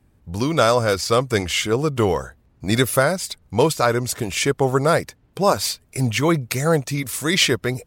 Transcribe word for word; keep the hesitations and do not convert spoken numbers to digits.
Blue Nile has something she'll adore. Need it fast? Most items can ship overnight. Plus, enjoy guaranteed free shipping